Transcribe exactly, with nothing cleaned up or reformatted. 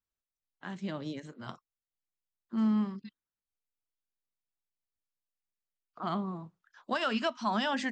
还挺有意思的。嗯嗯，我有一个朋友是